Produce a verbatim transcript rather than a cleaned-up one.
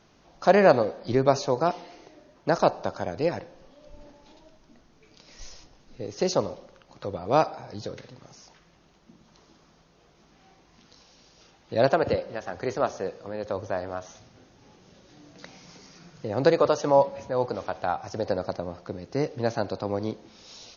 彼らのいる場所がなかったからである。聖書の言葉は以上であります。改めて皆さんクリスマスおめでとうございます。本当に今年もですね、多くの方、初めての方も含めて皆さんと共に